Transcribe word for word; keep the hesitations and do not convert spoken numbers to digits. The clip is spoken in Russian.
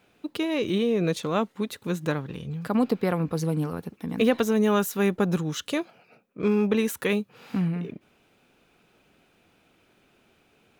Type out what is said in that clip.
Окей, и начала путь к выздоровлению. Кому ты первому позвонила в этот момент? Я позвонила своей подружке м, близкой. Мгм.